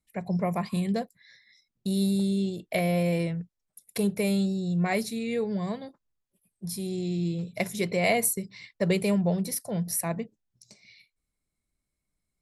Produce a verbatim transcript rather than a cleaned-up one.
para comprovar renda. E é, quem tem mais de um ano de F G T S também tem um bom desconto, sabe?